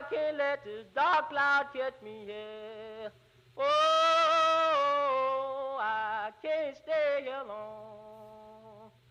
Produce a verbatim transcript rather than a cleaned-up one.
can't let this dark cloud catch me here. Oh, I can't stay here long.